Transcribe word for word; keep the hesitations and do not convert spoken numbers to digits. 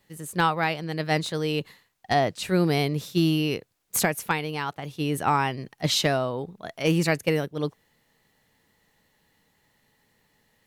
it's not right. And then eventually uh, Truman, he starts finding out that he's on a show. He starts getting like little